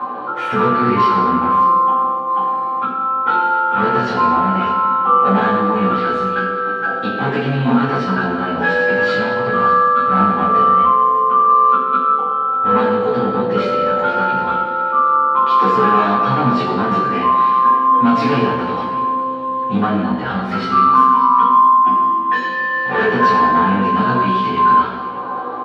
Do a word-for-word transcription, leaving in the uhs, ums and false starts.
すごく嬉しく思います。俺たちは今までお前の思いを聞かずに一方的に俺たちの考えを押し付けてしまうことが何度もあったよね。お前のことをもってしていたことだけど、きっとそれはただの自己満足で間違いだったと今になって反省しています。俺たちはお前より長く生きているから